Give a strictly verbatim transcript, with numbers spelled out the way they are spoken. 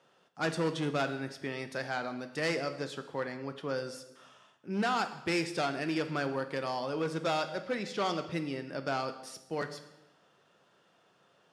I told you about an experience I had on the day of this recording, which was not based on any of my work at all. It was about a pretty strong opinion about sports